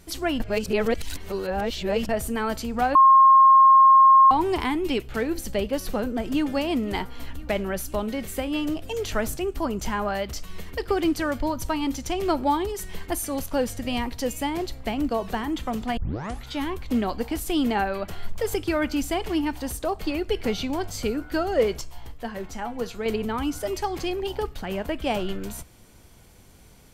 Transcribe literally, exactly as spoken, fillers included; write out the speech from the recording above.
This replays the personality row and it proves Vegas won't let you win. Ben responded saying, "Interesting point, Howard." According to reports by Entertainment Wise, a source close to the actor said Ben got banned from playing blackjack, not the casino. The security said, "We have to stop you because you are too good." The hotel was really nice and told him he could play other games.